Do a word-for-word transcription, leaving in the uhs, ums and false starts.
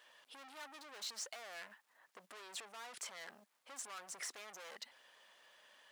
He inhaled the delicious air. The breeze revived him. His lungs expanded.